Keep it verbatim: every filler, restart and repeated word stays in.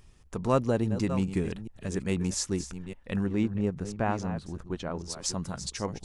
The bloodletting did me good, as it made me sleep, and relieved me of the spasms with which I was sometimes troubled.